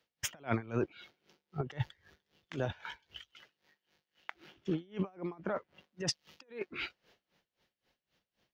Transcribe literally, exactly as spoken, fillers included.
സ്ഥലമാണുള്ളത്. Okay, എന്താ ഈ ഭാഗം മാത്രം ജസ്റ്റ് ഒരു